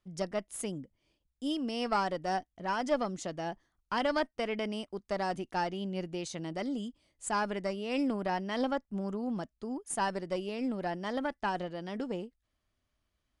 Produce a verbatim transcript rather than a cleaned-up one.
ಜಗತ್ ಸಿಂಗ್, ಈ ಮೇವಾರದ ರಾಜವಂಶದ ಅರವತ್ತೆರಡನೇ ಉತ್ತರಾಧಿಕಾರಿ ನಿರ್ದೇಶನದಲ್ಲಿ ಸಾವಿರದ ಏಳುನೂರ ನಲವತ್ತ್ಮೂರು ಮತ್ತು ಸಾವಿರದ ಏಳುನೂರ ನಲವತ್ತಾರರ ನಡುವೆ